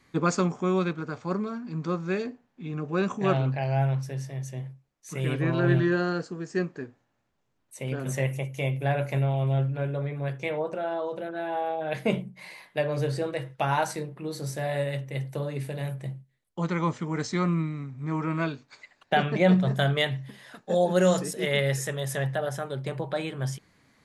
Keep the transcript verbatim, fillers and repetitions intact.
te pasa un juego de plataforma en dos D y no pueden Claro, jugarlo cagaron, sí, sí, sí. porque Sí, no pues tienen la obvio. habilidad suficiente. Sí, pues Claro. es que, es que claro, es que no, no, no es lo mismo, es que otra, otra la, la concepción de espacio incluso, o sea, este, es todo diferente. Otra configuración neuronal. También, pues también. Oh, bro, Sí. eh, se me, se me está pasando el tiempo para irme, así